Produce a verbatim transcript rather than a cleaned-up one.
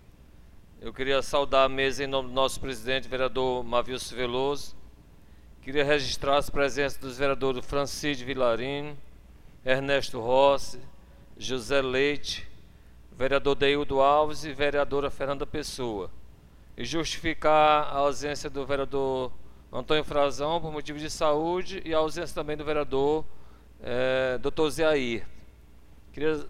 Eu queria saudar a mesa em nome do nosso presidente, vereador Mavilson Veloso. Queria registrar as presenças dos vereadores Francide Vilarino, Ernesto Rossi, José Leite, vereador Deildo Alves e vereadora Fernanda Pessoa. E justificar a ausência do vereador Antônio Frazão por motivo de saúde e a ausência também do vereador é, doutor Zé Ayrton. Queria